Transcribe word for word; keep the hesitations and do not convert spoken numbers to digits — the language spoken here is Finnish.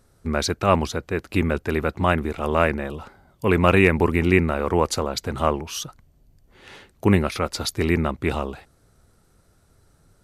Ensimmäiset aamusäteet kimmeltelivät Mainvirran laineilla. Oli Marienburgin linna jo ruotsalaisten hallussa. Kuningas ratsasti linnan pihalle.